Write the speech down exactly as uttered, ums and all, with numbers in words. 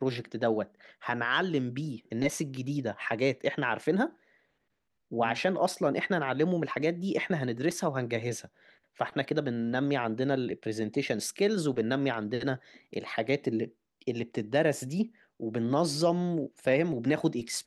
البروجكت دوت هنعلم بيه الناس الجديدة حاجات احنا عارفينها، مم. وعشان اصلا احنا نعلمهم الحاجات دي احنا هندرسها وهنجهزها. فاحنا كده بننمي عندنا البرزنتيشن سكيلز، وبننمي عندنا الحاجات اللي اللي بتدرس دي، وبننظم فاهم، وبناخد